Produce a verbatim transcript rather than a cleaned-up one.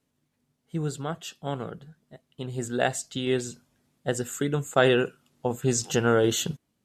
He was much honored in his last years as a freedom fighter of his generation.